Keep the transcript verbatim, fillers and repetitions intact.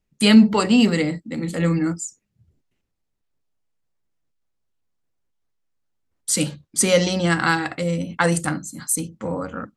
tiempo libre de mis alumnos. Sí, sí, en línea a, eh, a distancia, sí, por,